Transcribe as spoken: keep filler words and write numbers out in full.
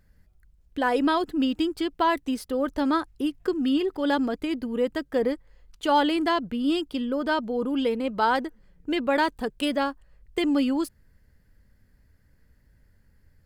Plymouth meeting च भारती store थमां इक मील कोला मते दूरे तक्कर चौलें दा बीहें किल्लो दा बोरू लेने बाद में बड़ा थक्के दा ते मायूस ।